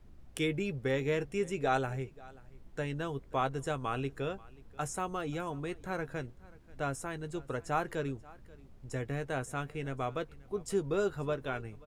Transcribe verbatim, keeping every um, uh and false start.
केॾी बेग़ैरतीअ जी ॻाल्हि आहे त इन उत्पाद जा मालिक असां मां इहा उमेद था रखनि त असां इन जो प्रचार करियूं, जॾहिं त असां खे इन बाबति कुझु बि ख़बर कान्हे।